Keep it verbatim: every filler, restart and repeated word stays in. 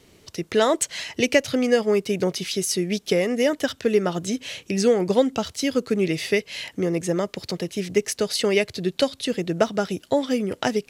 Plainte. Les quatre mineurs ont été identifiés ce week-end et interpellés mardi. Ils ont en grande partie reconnu les faits, mis en examen pour tentative d'extorsion et actes de torture et de barbarie en réunion avec